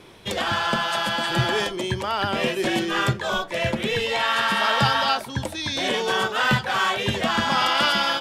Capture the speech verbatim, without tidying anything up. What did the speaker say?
Se ve mi madre, ese manto que brilla, salvando a sus hijos.